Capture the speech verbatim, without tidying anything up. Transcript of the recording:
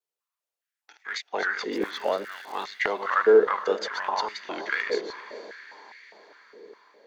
The first player to use one was Joe Carter of the Toronto Blue Jays.